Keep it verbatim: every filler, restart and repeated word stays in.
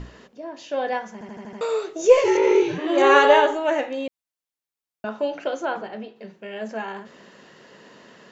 yeah, sure. Then I was like, yay! Yeah, then I was so happy. My home clothes, so I was like a bit embarrassed lah.